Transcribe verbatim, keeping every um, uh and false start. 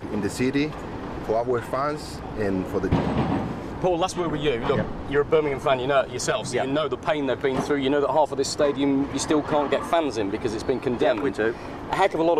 in the city for our fans and for the team. Paul, last word with you. Look, yeah. You're a Birmingham fan, you know it yourself, so yeah. you know the pain they've been through. You know that half of this stadium you still can't get fans in because it's been condemned. Yeah, we do. A heck of a lot of